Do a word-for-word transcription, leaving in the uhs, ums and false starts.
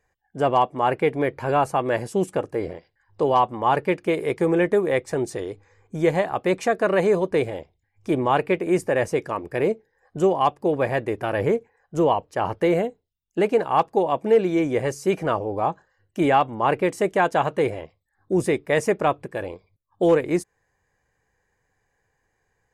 جب آپ مارکیٹ میں ٹھگا سا محسوس کرتے ہیں تو آپ مارکیٹ کے ایکومولیٹو ایکشن سے یہ اپیکشا کر رہے ہوتے ہیں کہ مارکیٹ اس طرح سے کام کرے جو آپ کو وہ دیتا رہے جو آپ چاہتے ہیں، لیکن آپ کو اپنے لیے یہ سیکھنا ہوگا کہ آپ مارکیٹ سے کیا چاہتے ہیں، اسے کیسے پراپت کریں، اور اس